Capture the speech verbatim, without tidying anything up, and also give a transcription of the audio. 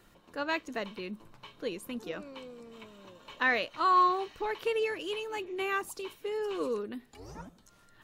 Go back to bed, dude. Please, thank you. Alright. Oh, poor kitty, you're eating like nasty food.